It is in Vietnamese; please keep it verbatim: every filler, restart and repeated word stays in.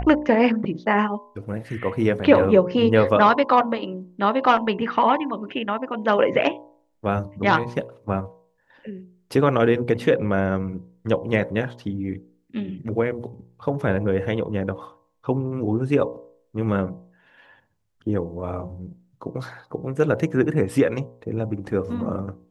lực cho em thì sao? Đúng đấy, thì có khi em phải Kiểu nhờ nhiều khi nhờ vợ. nói với con mình nói với con mình thì khó, nhưng mà có khi nói với con dâu lại dễ. Vâng, đúng Nhở. đấy chị ạ. Vâng. Ừ. Chứ còn nói đến cái chuyện mà nhậu nhẹt nhá, thì Ừ. bố em cũng không phải là người hay nhậu nhẹt đâu, không uống rượu, nhưng mà kiểu ờ, cũng cũng rất là thích giữ thể diện ấy, thế là bình thường Ừ. ờ,